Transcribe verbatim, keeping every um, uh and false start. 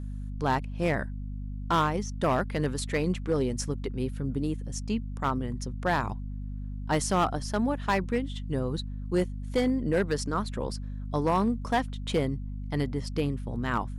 Black hair. Eyes, dark and of a strange brilliance, looked at me from beneath a steep prominence of brow. I saw a somewhat high-bridged nose with thin, nervous nostrils, a long cleft chin, and a disdainful mouth.